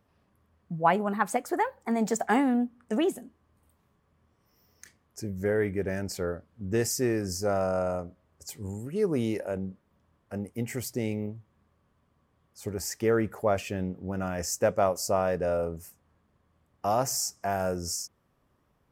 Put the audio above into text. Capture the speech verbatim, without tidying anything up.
why you want to have sex with them, and then just own the reason. It's a very good answer. This is, uh, it's really an, an interesting, sort of scary question when I step outside of us as